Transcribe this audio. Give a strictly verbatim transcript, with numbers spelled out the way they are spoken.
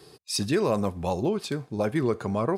Сидела она в болоте, ловила комаров